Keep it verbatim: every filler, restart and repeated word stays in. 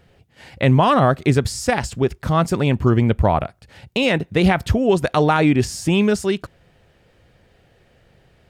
And Monarch is obsessed with constantly improving the product. And they have tools that allow you to seamlessly